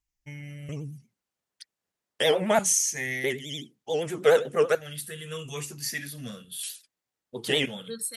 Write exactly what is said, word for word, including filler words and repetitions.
Hum, é uma série onde o, pra- o protagonista ele não gosta dos seres humanos. O que é irônico.